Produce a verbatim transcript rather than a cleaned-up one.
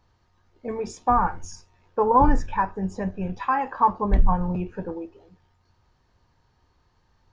In response, Bellona's captain sent the entire complement on leave for the weekend.